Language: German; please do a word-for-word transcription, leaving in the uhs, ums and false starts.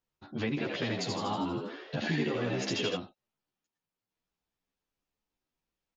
weniger Pläne zu haben, dafür jedoch realistischere.